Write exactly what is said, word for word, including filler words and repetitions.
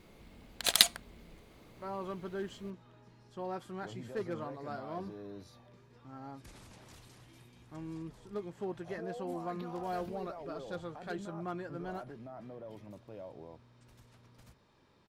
barrels I'm producing, so I'll have some actually well, figures on it later on. Uh, I'm looking forward to getting this all oh running God, the way I want it, but it's just a case not, of money at the minute. I did not know that was going to play out well.